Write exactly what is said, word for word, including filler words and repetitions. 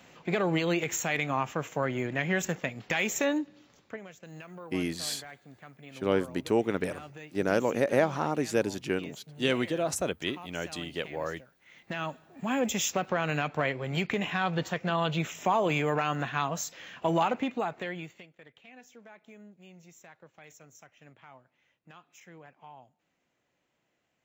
We got a really exciting offer for you. Now, here's the thing. Dyson, pretty much the number one selling vacuum company in the world. Should I even be talking about them? You know, like how hard is that as a journalist? Yeah, we get asked that a bit. You know, do you get worried? Now, why would you schlep around an upright when you can have the technology follow you around the house? A lot of people out there, you think that a canister vacuum means you sacrifice on suction and power. Not true at all.